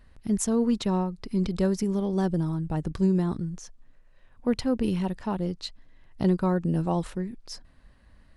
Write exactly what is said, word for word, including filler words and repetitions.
And so we jogged into dozy little Lebanon by the Blue Mountains, where Toby had a cottage and a garden of all fruits.